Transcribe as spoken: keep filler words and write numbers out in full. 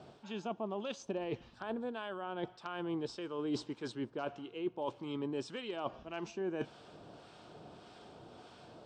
Is up on the list today. Kind of an ironic timing to say the least, because we've got the eight ball theme in this video, but I'm sure that